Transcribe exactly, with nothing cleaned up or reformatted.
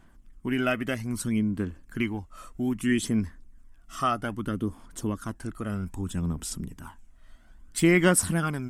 우리 라비다 행성인들 그리고 우주의 신 하다보다도 저와 같을 거라는 보장은 없습니다. 제가 사랑하는